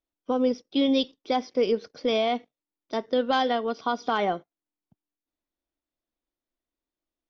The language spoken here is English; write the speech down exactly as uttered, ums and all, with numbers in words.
From his unique gesture it was clear that the runner was hostile.